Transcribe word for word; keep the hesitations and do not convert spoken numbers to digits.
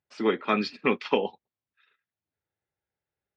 すごい感じたのと